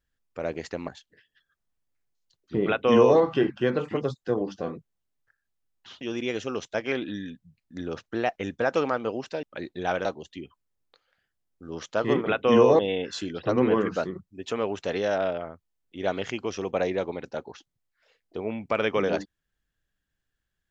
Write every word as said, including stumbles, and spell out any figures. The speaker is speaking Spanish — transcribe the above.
para que estén más. Sí. Un plato... ¿Y luego qué, qué otros platos te gustan? Yo diría que son los tacos, los pla... el plato que más me gusta, la verdad, tío. Los tacos, sí, plato, luego, me... sí, los tacos me flipan. Sí. De hecho, me gustaría ir a México solo para ir a comer tacos. Tengo un par de colegas